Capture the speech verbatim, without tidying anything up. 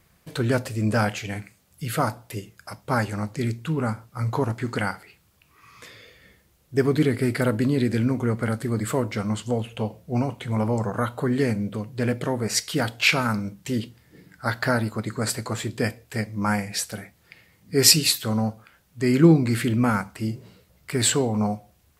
Letto gli atti d'indagine, i fatti appaiono addirittura ancora più gravi. Devo dire che i carabinieri del nucleo operativo di Foggia hanno svolto un ottimo lavoro raccogliendo delle prove schiaccianti a carico di queste cosiddette maestre. Esistono dei lunghi filmati che sono